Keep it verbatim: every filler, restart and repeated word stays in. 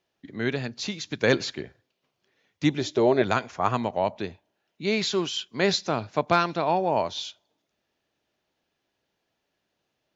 mødte han ti spedalske. De blev stående langt fra ham og råbte, Jesus, Mester, forbarm dig over os.